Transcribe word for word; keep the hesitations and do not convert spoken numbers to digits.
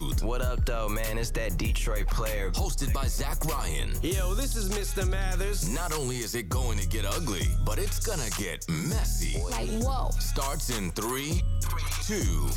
What up, though, man? It's that Detroit Player. Hosted by Zach Ryan. Yo, this is Mister Mathers. Not only is it going to get ugly, but it's gonna get messy. Like, whoa. Starts in three, two,